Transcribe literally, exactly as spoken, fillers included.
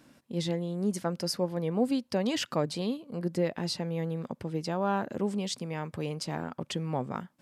Jeżeli nic wam to słowo nie mówi, to nie szkodzi. Gdy Asia mi o nim opowiedziała, również nie miałam pojęcia, o czym mowa.